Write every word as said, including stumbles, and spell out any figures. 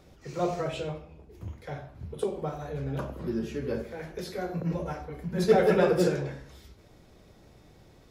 Your blood pressure. Okay, we'll talk about that in a minute. With the sugar. Okay, let's go, not that quick. Let's go for another two.